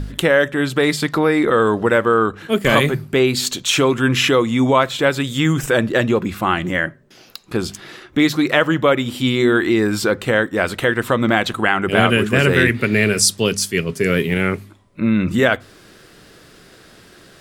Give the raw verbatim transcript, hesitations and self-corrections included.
characters, basically, or whatever okay. puppet-based children's show you watched as a youth, and, and you'll be fine here. Because basically everybody here is a character, yeah, is a character from the Magic Roundabout. Yeah, that had a, a very Banana Splits feel to it, you know? Mm, yeah.